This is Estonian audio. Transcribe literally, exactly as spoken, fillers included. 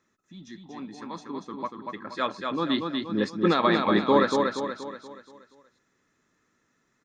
Fidži koondise vastuvõtul pakuti ka sealset nodi, millest põnevaim oli toores.